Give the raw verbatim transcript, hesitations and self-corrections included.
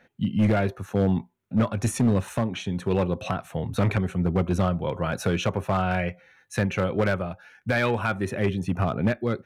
you, you guys perform not a dissimilar function to a lot of the platforms. I'm coming from the web design world, right? So Shopify, Centra, whatever, they all have this agency partner network.